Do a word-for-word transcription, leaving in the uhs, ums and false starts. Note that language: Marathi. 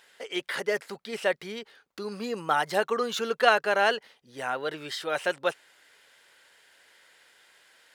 एखाद्या चुकीसाठी तुम्ही माझ्याकडून शुल्क आकाराल यावर विश्वासात बस